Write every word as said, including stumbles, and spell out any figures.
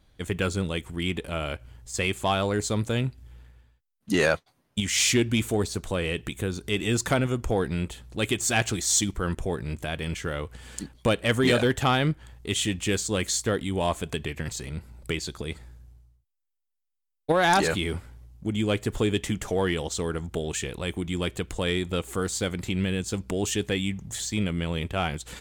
if it doesn't like read a save file or something. Yeah. You should be forced to play it because it is kind of important. Like, it's actually super important, that intro. But every yeah. other time, it should just, like, start you off at the dinner scene, basically. Or ask yeah. you, would you like to play the tutorial sort of bullshit? Like, would you like to play the first seventeen minutes of bullshit that you've seen a million times?